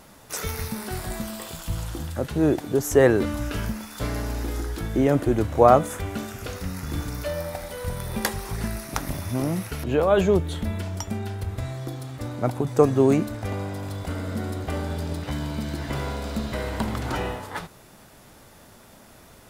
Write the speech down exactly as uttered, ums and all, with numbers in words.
Un peu de sel et un peu de poivre. Je rajoute ma poudre tandoori.